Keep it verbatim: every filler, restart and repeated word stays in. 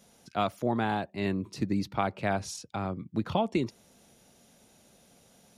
uh, format and to these podcasts. Um, we call it the